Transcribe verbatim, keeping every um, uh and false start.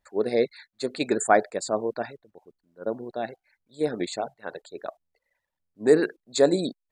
कठोर है, जबकि ग्रेफाइट कैसा होता है तो बहुत नरम होता है। ये हमेशा ध्यान रखिएगा। निर्जलीय